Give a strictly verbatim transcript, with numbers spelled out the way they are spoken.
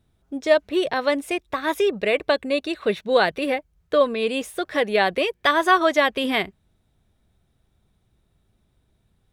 जब भी ओवन से ताज़ी ब्रेड पकने की खुशबू आती है तो मेरी सुखद यादें ताज़ा हो जाती हैं।